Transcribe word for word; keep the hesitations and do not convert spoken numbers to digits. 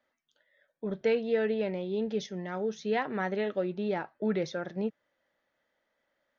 Urtegi horien eginkizun nagusia Madrilgo Hiria urez hornitzea izan zen.